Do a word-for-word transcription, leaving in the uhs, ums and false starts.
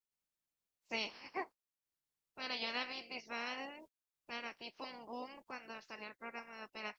Sí, pero yo David Bisbal, claro, aquí fue un boom cuando salió el programa de ópera.